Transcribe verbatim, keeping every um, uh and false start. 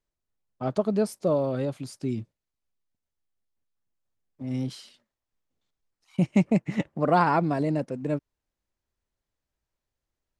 اعتقد يا اسطى هي فلسطين. ماشي. بالراحة يا عم علينا تودينا.